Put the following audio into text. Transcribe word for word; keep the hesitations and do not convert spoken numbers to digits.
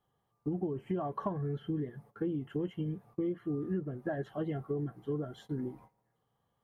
如果需要抗衡苏联，可以酌情恢复日本在朝鲜和满洲的势力。